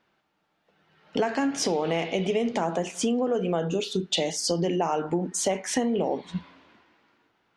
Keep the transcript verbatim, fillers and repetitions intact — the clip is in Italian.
La canzone è diventata il singolo di maggior successo dell'album Sex and Love.